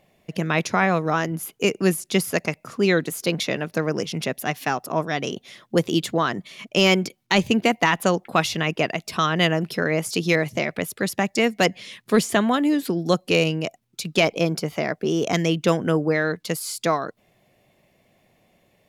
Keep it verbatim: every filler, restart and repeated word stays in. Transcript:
Like in my trial runs, it was just like a clear distinction of the relationships I felt already with each one. And I think that that's a question I get a ton, and I'm curious to hear a therapist's perspective. But for someone who's looking to get into therapy and they don't know where to start,